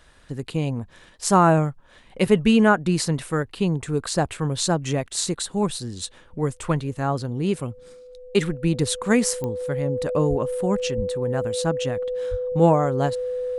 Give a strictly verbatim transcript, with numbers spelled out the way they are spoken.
To the king, "Sire, if it be not decent for a king to accept from a subject six horses worth twenty thousand livres, it would be disgraceful for him to owe a fortune to another subject, more or less